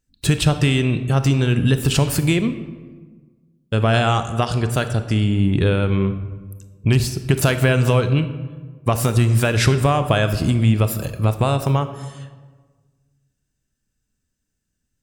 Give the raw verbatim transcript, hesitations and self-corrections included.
Twitch hat, den, hat ihnen eine letzte Chance gegeben, weil er Sachen gezeigt hat, die ähm, nicht gezeigt werden sollten, was natürlich nicht seine Schuld war, weil er sich irgendwie, was, was war das nochmal?